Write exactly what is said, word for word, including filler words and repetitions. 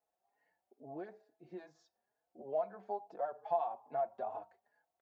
with his wonderful, or Pop, not Doc,